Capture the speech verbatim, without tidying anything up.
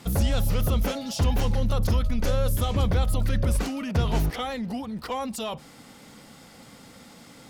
Sie, es wird's empfinden, stumpf und unterdrückend ist, aber wer zum Fick bist du, die darauf keinen guten Konter